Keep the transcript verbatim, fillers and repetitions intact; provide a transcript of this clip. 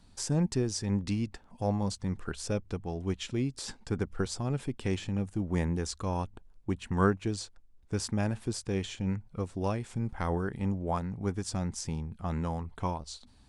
Scent is indeed almost imperceptible, which leads to the personification of the wind as God, which merges this manifestation of life and power in one with its unseen, unknown cause.